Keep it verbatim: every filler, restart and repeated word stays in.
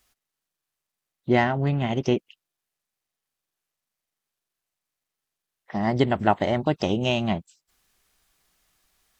Dạ, nguyên ngày đó chị. À, Dinh Độc Lập thì em có chạy ngang này.